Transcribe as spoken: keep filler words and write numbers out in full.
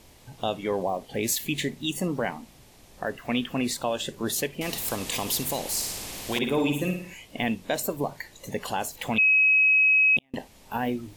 of Your Wild Place featured Ethan Brown, our twenty twenty scholarship recipient from Thompson Falls. Way to go, Ethan, and best of luck to the class of twenty. And I